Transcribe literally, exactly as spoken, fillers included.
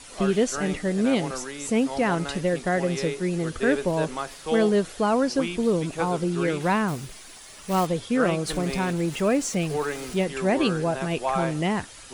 Thetis and her nymphs sank down to their gardens of green and purple, where live flowers of bloom all the year round, while the heroes went on rejoicing, yet dreading what might come next.